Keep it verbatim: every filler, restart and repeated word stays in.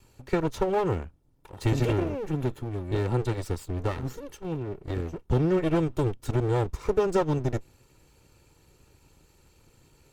국회로 청원을 제시를 전 대통령이 예, 한 적이 있었습니다. 무슨 청원을? 예, 법률 이름 또 들으면 흡연자분들이